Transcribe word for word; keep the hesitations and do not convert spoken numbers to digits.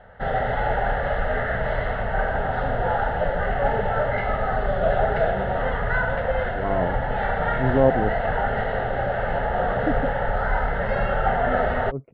Wow. Unglaublich. Okay.